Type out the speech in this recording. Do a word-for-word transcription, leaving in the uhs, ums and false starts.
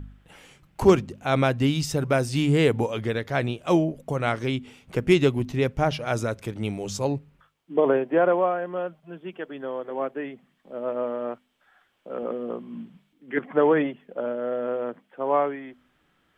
کورد ئامادەیی سەربازی هەیە بۆ ئەگەرەکانی ئەو قۆناغی کە پێی دەگوترێ پاش ئازادکردنی مووسڵ؟ بەڵێ دیارەوە ئێمە نزیکە بینەوە لەوادەی گرتنەوەی تەواوی